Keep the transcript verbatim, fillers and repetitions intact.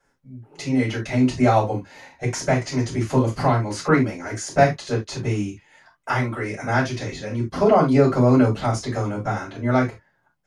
teenager came to the album expecting it to be full of primal screaming. I expected it to be angry and agitated. And you put on Yoko Ono, Plastic Ono Band, and you're like,